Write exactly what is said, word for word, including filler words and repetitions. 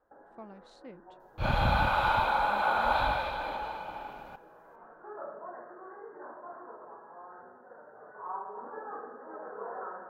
follow suit.